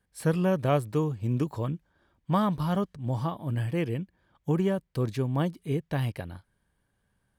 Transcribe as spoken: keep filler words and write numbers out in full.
ᱥᱚᱨᱚᱞᱟ ᱫᱟᱥ ᱫᱚ ᱦᱤᱱᱫᱩ ᱠᱷᱚᱱ ᱢᱚᱦᱟᱵᱷᱟᱨᱚᱛ ᱢᱚᱦᱟ ᱚᱱᱚᱬᱦᱮ ᱨᱮᱱ ᱳᱲᱤᱭᱟ ᱛᱚᱨᱡᱚᱢᱟᱭᱤᱡ ᱮ ᱛᱟᱦᱮᱸ ᱠᱟᱱᱟ ᱾